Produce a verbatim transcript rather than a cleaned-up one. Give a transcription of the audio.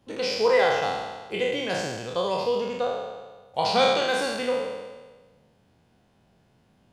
থেকে সরে আসা, এটা কি মেসেজ দিল? তাদের অসহযোগিতা, অসহায়ত্বের মেসেজ দিল।